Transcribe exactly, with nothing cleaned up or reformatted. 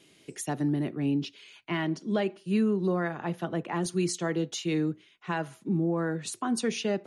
six, seven minute range. And like you, Laura, I felt like as we started to have more sponsorship